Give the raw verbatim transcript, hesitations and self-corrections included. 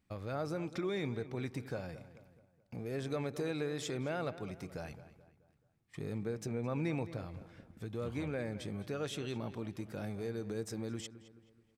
ואז הם תלויים בפוליטיקאי. ויש גם את אלה שהם מעל הפוליטיקאים, שהם בעצם מממנים אותם, ודואגים להם שהם יותר עשירים מהפוליטיקאים, ואלה בעצם אלו ש...